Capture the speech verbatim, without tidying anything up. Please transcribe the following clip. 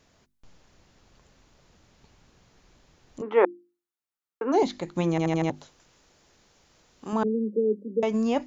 Джой, ты знаешь, как меня нет? Маленькая тебя не